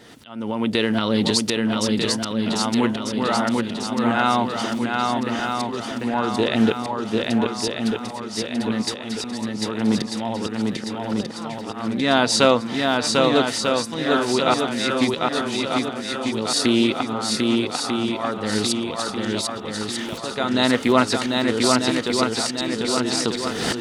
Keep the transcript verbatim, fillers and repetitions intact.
On the one we did in L A, just did in L A, just in L A, just we're we're on we're now now now more the end of more the end of the end of the end of we're gonna be small we're gonna be small um yeah so yeah so look so if you if you will see see see there's there's click on that if you want to then if you want to if you want to if you want to